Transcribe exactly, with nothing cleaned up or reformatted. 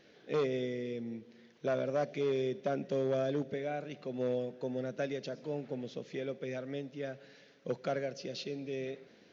Eh, la verdad que tanto Guadalupe Garris como, como Natalia Chacón, como Sofía López de Armentia, Oscar García Allende,